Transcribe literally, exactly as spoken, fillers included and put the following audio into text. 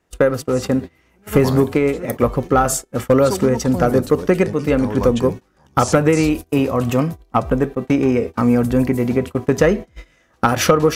Subscribers রয়েছেন, ফেসবুকে এক লক্ষ প্লাস ফলোয়ার্স রয়েছেন, তাদের প্রত্যেকের প্রতি আমি কৃতজ্ঞ। আপনাদেরই এই অর্জন, আপনাদের প্রতি এই আমি অর্জনকে ডেডিকেট করতে চাই। আর সর্ব